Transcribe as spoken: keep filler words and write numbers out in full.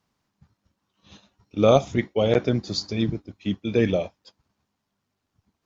Love required them to stay with the people they loved.